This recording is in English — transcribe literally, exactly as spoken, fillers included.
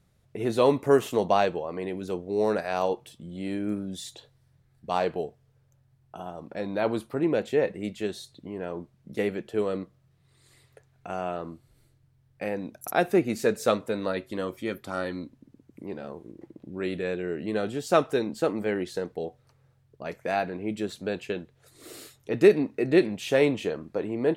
his own personal Bible. I mean, it was a worn out, used Bible. Um, and that was pretty much it. He just, you know, gave it to him. Um, and I think he said something like, you know, if you have time, you know, read it, or, you know, just something, something very simple like that. And he just mentioned, it didn't, it didn't change him, but he mentioned